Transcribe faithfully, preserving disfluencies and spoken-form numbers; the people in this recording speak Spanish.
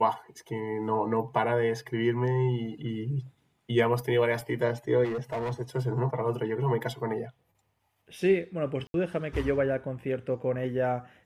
Buah, es que no, no para de escribirme y, y, y ya hemos tenido varias citas, tío, y estamos hechos el uno para el otro. Yo creo que me caso con ella. Sí, bueno, pues tú déjame que yo vaya al concierto con ella